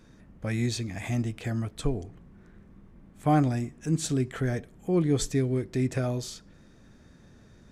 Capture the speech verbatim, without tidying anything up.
by using a handy camera tool. Finally, instantly create all your steelwork details